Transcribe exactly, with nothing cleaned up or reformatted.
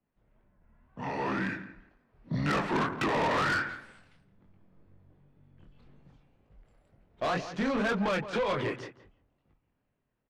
I never die. I still have my target.